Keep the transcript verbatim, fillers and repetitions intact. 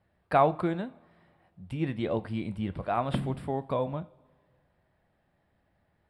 kou kunnen. Dieren die ook hier in Dierenpark Amersfoort voorkomen.